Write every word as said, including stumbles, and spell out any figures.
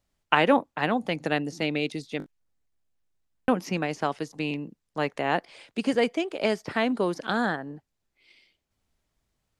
I don't I don't think that I'm the same age as Jim. I don't see myself as being like that because I think as time goes on